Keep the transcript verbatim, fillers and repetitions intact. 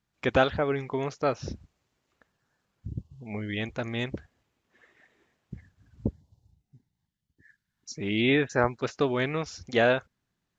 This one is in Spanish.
¿Qué tal, Jabrín? ¿Cómo estás? Muy bien también. Sí, se han puesto buenos. Ya